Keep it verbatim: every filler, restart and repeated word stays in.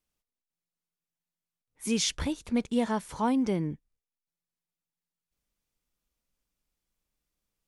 Sie spricht mit ihrer Freundin.